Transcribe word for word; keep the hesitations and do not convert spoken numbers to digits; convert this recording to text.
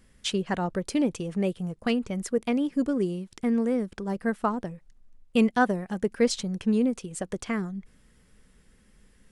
She had opportunity of making acquaintance with any who believed and lived like her father, in other of the Christian communities of the town.